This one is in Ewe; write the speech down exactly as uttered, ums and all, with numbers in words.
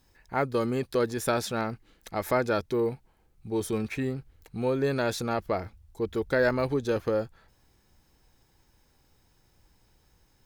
Adomi Tɔdzi Sasra, Afajato, Bosontwi, Mole National Park, Kotoka Yameʋudzeƒe.